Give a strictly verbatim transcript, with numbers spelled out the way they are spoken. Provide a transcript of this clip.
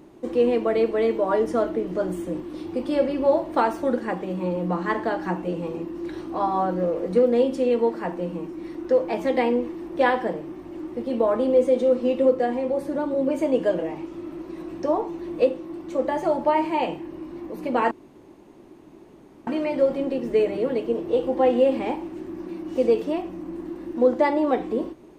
चुके हैं बड़े बड़े बॉल्स और पिंपल्स से, क्योंकि अभी वो फास्ट फूड खाते हैं, बाहर का खाते हैं और जो नहीं चाहिए वो खाते हैं। तो ऐसा टाइम क्या करें, क्योंकि बॉडी में से जो हीट होता है वो पूरा मुंह में से निकल रहा है। तो एक छोटा सा उपाय है, उसके बाद अभी मैं दो तीन टिप्स दे रही हूँ, लेकिन एक उपाय ये है कि देखिए मुल्तानी मिट्टी